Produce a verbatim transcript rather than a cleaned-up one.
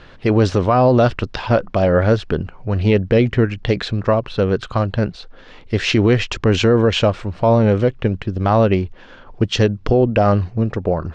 It was the vial left at the hut by her husband, when he had begged her to take some drops of its contents, if she wished to preserve herself from falling a victim to the malady which had pulled down Winterbourne.